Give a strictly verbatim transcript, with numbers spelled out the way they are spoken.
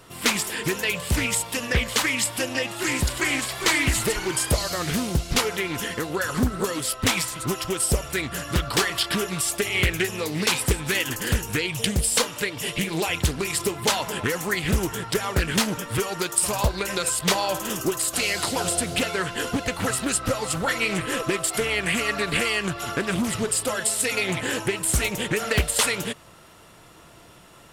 feast, and they'd feast, and they'd feast, and they'd feast, feast, feast. They would start on who pudding and rare who roast beast, which was something the Grinch couldn't stand in the least. And then they'd do something he liked least of all. Every who down in Whoville, the tall and the small, would stand close together with the Christmas bells ringing. They'd stand hand in hand, and the Who's would start singing. They'd sing and they'd sing.